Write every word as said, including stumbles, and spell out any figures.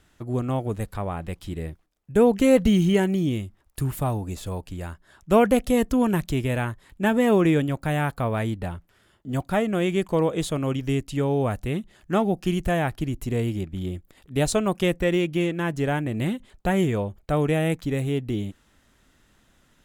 guo no gutheka wathekire. Ndũngĩndihia niĩ, Tuba ũgĩcokia. Thondeketwo na kĩgera, na we ũrĩ o nyoka ya kawaida. Nyoka ĩno ĩgĩkorwo ĩconorithĩtio ũũ atĩ, no gũkirita yakiritire ĩgĩthiĩ. Ndĩaconokete rĩngĩ na njĩra nene ta ĩyo, ta ũrĩa yekire hĩndĩ